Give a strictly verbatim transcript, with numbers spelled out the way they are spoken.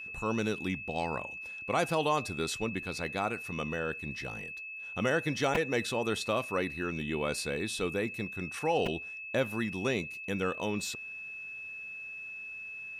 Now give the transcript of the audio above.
permanently borrow. But I've held on to this one because I got it from American Giant. American Giant makes all their stuff right here in the U S A, so they can control every link in their own.